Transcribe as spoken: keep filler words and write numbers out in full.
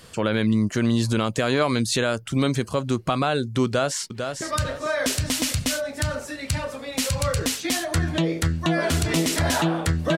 sur la même ligne que le ministre de l'Intérieur, même si elle a tout de même fait preuve de pas mal d'audace. Audace.